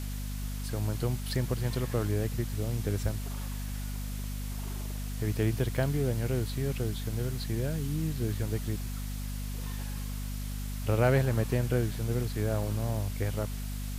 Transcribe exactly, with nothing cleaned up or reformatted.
Se aumenta un cien por ciento la probabilidad de crítico. Interesante. Evitar intercambio, daño reducido, reducción de velocidad y reducción de crítico. Rara vez le meten reducción de velocidad a uno que es rápido.